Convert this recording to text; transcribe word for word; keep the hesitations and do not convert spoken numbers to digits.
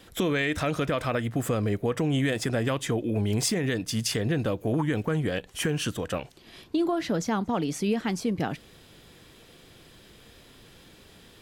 作为弹劾调查的一部分，美国众议院现在要求五名现任及前任的国务院官员宣誓作证。英国首相鲍里斯·约翰逊表示。